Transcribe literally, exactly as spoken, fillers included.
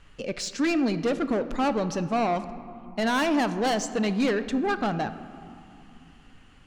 extremely difficult problems involved, and I have less than a year to work on them.